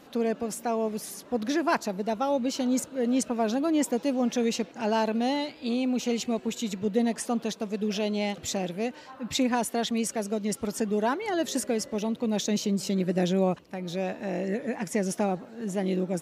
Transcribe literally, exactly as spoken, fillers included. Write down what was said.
które powstało z podgrzewacza. Wydawałoby się nic, nic poważnego, niestety włączyły się alarmy i musieliśmy opuścić budynek, stąd też to wydłużenie przerwy. Przyjechała Straż Miejska zgodnie z procedurami, ale wszystko jest w porządku, na szczęście nic się nie wydarzyło, także akcja została za niedługo